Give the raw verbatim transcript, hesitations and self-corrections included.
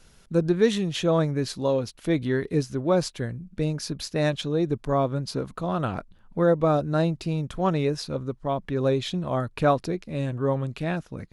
The division showing this lowest figure is the western, being substantially the province of Connaught, where about nineteen twentieths of the population are Celtic and Roman Catholic.